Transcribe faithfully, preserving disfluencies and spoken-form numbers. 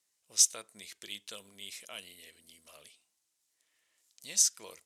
ostatných prítomných ani nevnímali. Neskôr